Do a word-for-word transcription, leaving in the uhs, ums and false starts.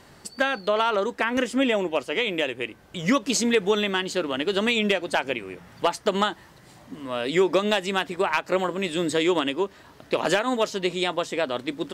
दलालहरू काङ्ग्रेसमै ल्याउनुपर्छ क्या इन्डियाले। फेरि यो किसिमले बोल्ने मानिसहरू भनेको जम्मै इन्डियाको चाकरी हो। यो वास्तवमा यो गङ्गाजीमाथिको आक्रमण पनि जुन छ यो भनेको त्यो हजारौँ वर्षदेखि यहाँ बसेका धरतीपुत्र